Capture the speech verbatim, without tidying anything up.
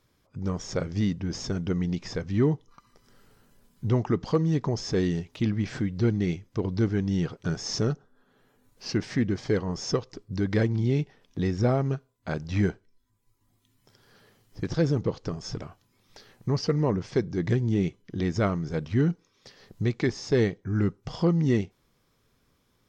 dans sa vie de saint Dominique Savio. Donc le premier conseil qui lui fut donné pour devenir un saint, ce fut de faire en sorte de gagner les âmes à Dieu. C'est très important cela. Non seulement le fait de gagner les âmes à Dieu, mais que c'est le premier